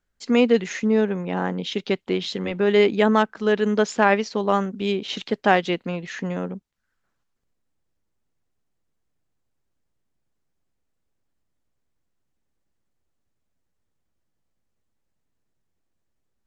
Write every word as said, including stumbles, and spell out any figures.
Değiştirmeyi de düşünüyorum yani şirket değiştirmeyi. Böyle yanaklarında servis olan bir şirket tercih etmeyi düşünüyorum.